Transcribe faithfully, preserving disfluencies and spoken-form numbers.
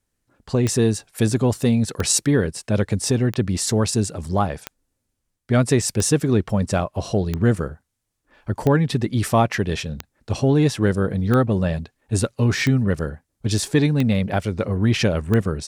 places, physical things, or spirits that are considered to be sources of life. Beyoncé specifically points out a holy river. According to the Ifa tradition, the holiest river in Yoruba land is the Oshun River, which is fittingly named after the Orisha of rivers,